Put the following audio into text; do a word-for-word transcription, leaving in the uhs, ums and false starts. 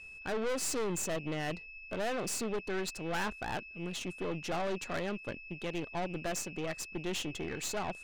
"I will soon," said Ned, "but I don't see what there is to laugh at, unless you feel jolly triumphant in getting all the best of the expedition to yourself."